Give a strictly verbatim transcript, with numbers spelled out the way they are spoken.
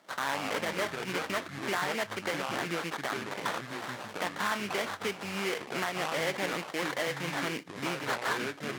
rein oder noch, noch kleiner zu denken an diesen Stammtisch. Da kamen Gäste, die meine Eltern und Großeltern schon ewig kannten.